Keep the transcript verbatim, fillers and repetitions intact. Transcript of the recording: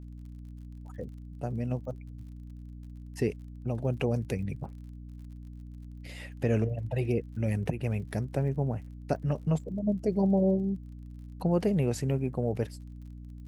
Sí, también lo encuentro. Sí, lo encuentro buen técnico. Pero Luis Enrique, Luis Enrique me encanta a mí como es. Ta- No, no solamente como, como técnico, sino que como persona.